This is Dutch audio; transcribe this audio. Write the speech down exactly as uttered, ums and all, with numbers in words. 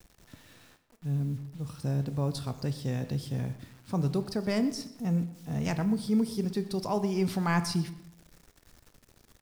Um, nog de, de boodschap dat je, dat je van de dokter bent. En uh, ja, dan moet je, je moet je natuurlijk tot al die informatie